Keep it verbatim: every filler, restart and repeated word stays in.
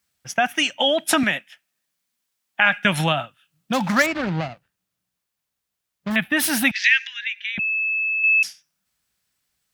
That's the ultimate act of love. No greater love. And if this is the example that he gave,